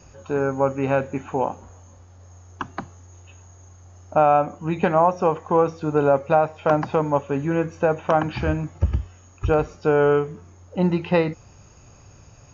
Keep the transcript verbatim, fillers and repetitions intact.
uh, what we had before. Um, we can also, of course, do the Laplace transform of a unit step function, just uh, indicate